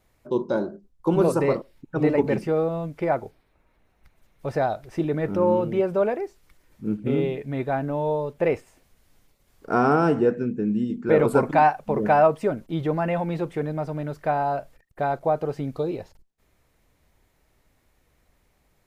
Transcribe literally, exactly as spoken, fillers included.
total. ¿Cómo es No, esa de, parte? Explícame de un la poquito. inversión que hago. O sea, si le meto Mm, diez dólares, ujú. eh, me gano tres, Ah, ya te entendí, claro. O pero sea, por tú, cada, por ya. cada opción. Y yo manejo mis opciones más o menos cada, cada cuatro o cinco días.